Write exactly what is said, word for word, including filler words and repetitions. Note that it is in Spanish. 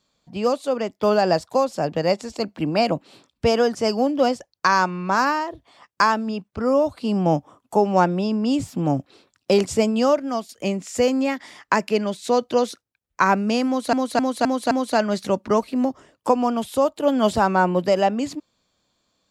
Dios sobre todas las cosas, ¿verdad? Ese es el primero. Pero el segundo es amar a mi prójimo como a mí mismo. El Señor nos enseña a que nosotros amemos, amamos, amamos, amamos a nuestro prójimo como nosotros nos amamos. De la misma